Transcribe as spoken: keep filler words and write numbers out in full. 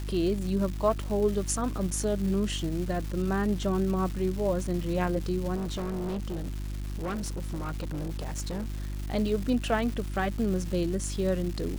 case, you have got hold of some absurd notion that the man John Marbury was in reality one John Maitland, once of Market Lancaster, and you've been trying to frighten Miss Bayliss here into